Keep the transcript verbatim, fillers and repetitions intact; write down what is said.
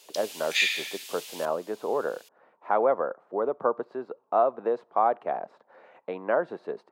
as narcissistic personality disorder. However, for the purposes of this podcast, a narcissist